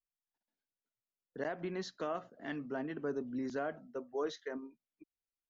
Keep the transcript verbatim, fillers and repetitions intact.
Wrapped in a scarf and blinded by the blizzard, the boy scrambled